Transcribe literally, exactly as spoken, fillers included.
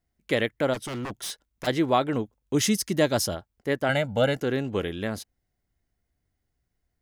कॅरॅक्टराचो looks, ताची वागणूक अशीच कित्याक आसा, तें ताणें बरे तरेन बरयल्लें आसा.